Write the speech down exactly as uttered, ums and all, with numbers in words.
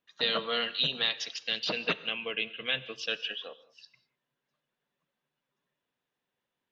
There were an Emacs extension that numbered incremental search results.